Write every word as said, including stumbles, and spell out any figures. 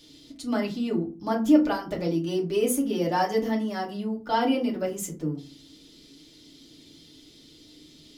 ಪಚ್‌ಮರ್ಹಿಯು ಮಧ್ಯ ಪ್ರಾಂತಗಳಿಗೆ ಬೇಸಿಗೆಯ ರಾಜಧಾನಿಯಾಗಿಯೂ ಕಾರ್ಯನಿರ್ವಹಿಸಿತು.